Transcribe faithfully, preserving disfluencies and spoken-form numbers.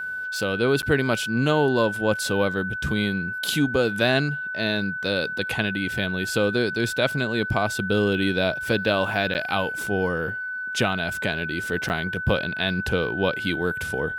So there was pretty much no love whatsoever between Cuba then and the, the Kennedy family. So there, there's definitely a possibility that Fidel had it out for John F. Kennedy for trying to put an end to what he worked for.